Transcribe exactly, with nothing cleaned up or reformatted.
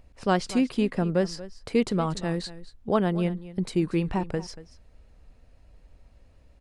Slice two cucumbers, two tomatoes, one onion and two green peppers.